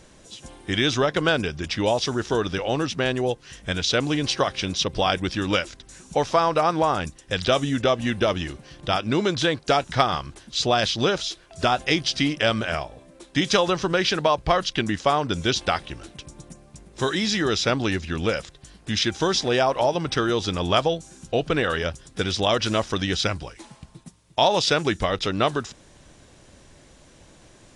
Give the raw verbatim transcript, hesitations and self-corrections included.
It is recommended that you also refer to the owner's manual and assembly instructions supplied with your lift, or found online at w w w dot newmans inc dot com slash lifts dot h t m l. Detailed information about parts can be found in this document. For easier assembly of your lift, you should first lay out all the materials in a level, open area that is large enough for the assembly. All assembly parts are numbered